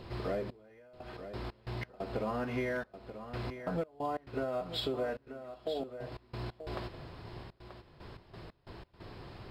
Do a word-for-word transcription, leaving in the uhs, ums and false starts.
right way up, right. Drop it on here, drop it on here. I'm going to line it up so that uh, hold that.